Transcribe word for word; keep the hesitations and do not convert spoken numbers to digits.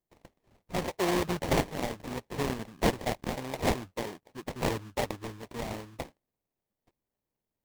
have already prepared the appearance of that powerful bolt which was embedded in the ground.